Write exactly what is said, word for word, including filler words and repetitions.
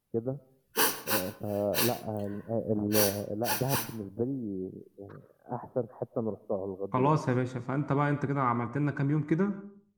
كده. آه، فلا آه، ال- لا دهب بالنسبة لي آه، أحسن حتة أنا رحتها لغاية خلاص دلوقتي. يا باشا، فانت بقى انت كده عملت لنا كام يوم كده،